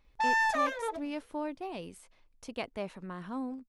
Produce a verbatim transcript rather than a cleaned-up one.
It takes three or four days to get there from my home.